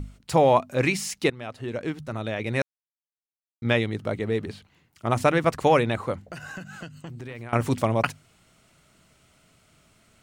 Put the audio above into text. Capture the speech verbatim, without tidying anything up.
ta risken med att hyra ut den här lägenheten. Mig och mitt Bagge Babies. Annars hade vi varit kvar i Nässjö. Drängen hade fortfarande varit